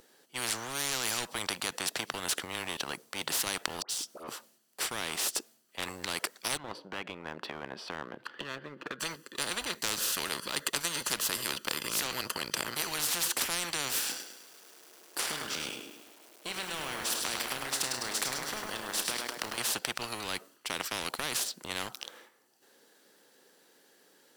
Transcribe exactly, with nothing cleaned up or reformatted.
he was really hoping to get these people in this community to, like, be disciples of Christ, and, like, almost begging them to in his sermon. Yeah, I think I think I think it does sort of. I, I think you could say he was begging so at one point in time. It was just kind of cringy, even though I, res- I understand where he's coming from and respect the beliefs of people who, like, try to follow Christ. You know.